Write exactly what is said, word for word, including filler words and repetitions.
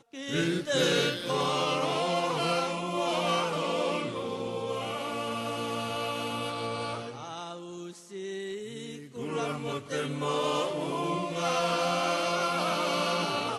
Ausi kula mote maunga